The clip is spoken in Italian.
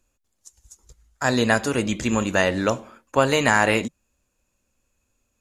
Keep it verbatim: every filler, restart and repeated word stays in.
Allenatore di primo livello, può allenare